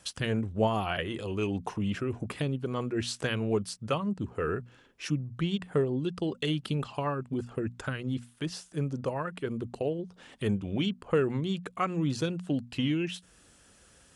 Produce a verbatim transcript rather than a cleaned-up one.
understand why a little creature who can't even understand what's done to her should beat her little aching heart with her tiny fist in the dark and the cold and weep her meek unresentful tears?